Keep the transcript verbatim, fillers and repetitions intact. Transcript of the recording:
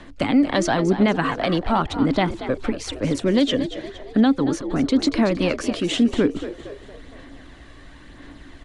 Then, as I would never have any part in the death of a priest for his religion, another was appointed to carry the execution through.